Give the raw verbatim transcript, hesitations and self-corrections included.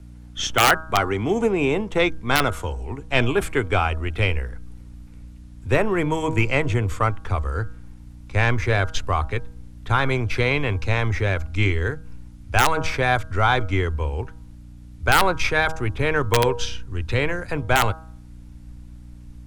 Start by removing the intake manifold and lifter guide retainer. Then remove the engine front cover, camshaft sprocket, timing chain and camshaft gear, balance shaft drive gear bolt, balance shaft retainer bolts, retainer and balance.